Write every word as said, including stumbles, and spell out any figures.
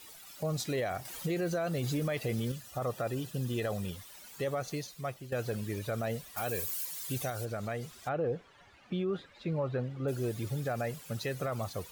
भंसलेआ नैरोजा नैजि मायथाइनि भारतारि हिन्दी रावनि देबाशिष माखीजाजों लिरजानाय आरो दिथा होजानाय आरो पियुष सिंहजों लोगो दिहुनजानाय मोनसे ड्रामा सावथुन।